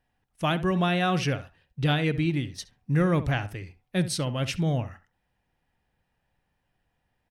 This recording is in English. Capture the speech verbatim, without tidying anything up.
fibromyalgia, diabetes, neuropathy, and so much more.